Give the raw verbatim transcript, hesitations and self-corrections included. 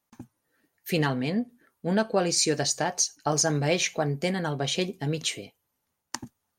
Finalment, una coalició d'estats els envaeix quan tenen el vaixell a mig fer.